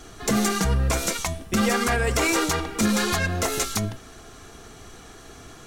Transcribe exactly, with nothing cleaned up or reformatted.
Y en Medellín